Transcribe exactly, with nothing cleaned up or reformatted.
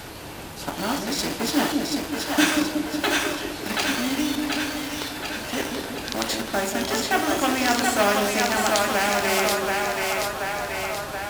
Watch the place. And just have a look on the other side and see how much flour there is.